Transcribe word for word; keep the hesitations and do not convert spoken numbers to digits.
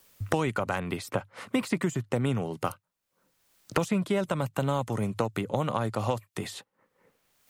Poikabändistä. Miksi kysytte minulta? Tosin kieltämättä naapurin Topi on aika hottis.